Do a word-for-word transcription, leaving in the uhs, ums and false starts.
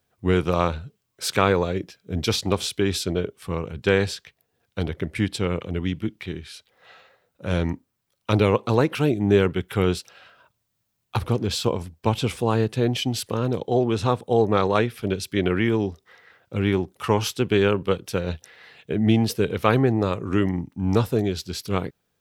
with a skylight and just enough space in it for a desk and a computer and a wee bookcase. Um, and I, I like writing there because I've got this sort of butterfly attention span. I always have all my life, and it's been a real, a real cross to bear. But uh, it means that if I'm in that room, nothing is distracting.